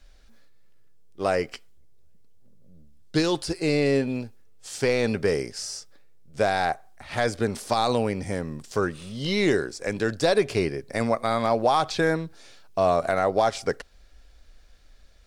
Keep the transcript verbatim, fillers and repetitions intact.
like built-in fan base that has been following him for years, and they're dedicated. And when I watch him, uh, and I watch the